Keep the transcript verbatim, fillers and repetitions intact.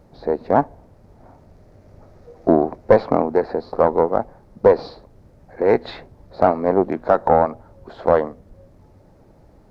Sreća u pesme u deset slogova, bez reči, samo melodiju kako on u svojim